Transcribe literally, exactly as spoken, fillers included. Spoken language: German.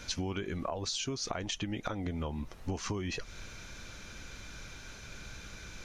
Es wurde im Ausschuss einstimmig angenommen, wofür ich